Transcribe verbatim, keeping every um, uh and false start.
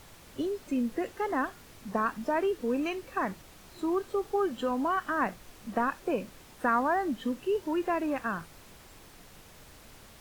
ᱤᱧ ᱪᱤᱱᱛᱟᱹᱜ ᱠᱟᱱᱟ ᱫᱟᱜ ᱡᱟᱹᱲᱤ ᱦᱩᱭ ᱞᱮᱱᱠᱷᱟᱱ ᱥᱩᱨ ᱥᱩᱯᱩᱨ ᱡᱚᱢᱟᱜ ᱟᱨ ᱫᱟᱜ ᱛᱮ ᱥᱟᱶᱟᱨᱟᱱ ᱡᱷᱩᱸᱠᱤ ᱦᱩᱭ ᱫᱟᱲᱮᱭᱟᱜᱼᱟ ᱾